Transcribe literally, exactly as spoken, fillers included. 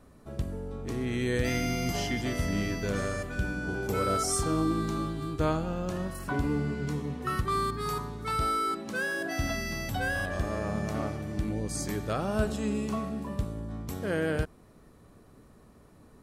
e enche de vida o coração da flor. A mocidade é